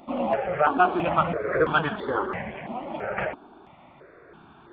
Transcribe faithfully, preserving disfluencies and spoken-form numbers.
Rasa punya manusia.